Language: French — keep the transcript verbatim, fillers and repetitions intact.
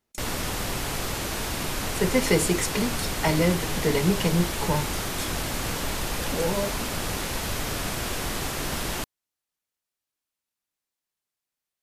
Cet effet s'explique à l'aide de la mécanique quantique. Oh.